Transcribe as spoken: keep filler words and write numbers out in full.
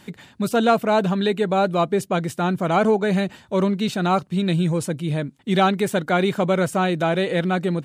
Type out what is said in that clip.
मुसल्लह अफराद हमले के बाद वापस पाकिस्तान फरार हो गए हैं और उनकी शनाख्त भी नहीं हो सकी है। ईरान के सरकारी खबर रसां इदारे एरना के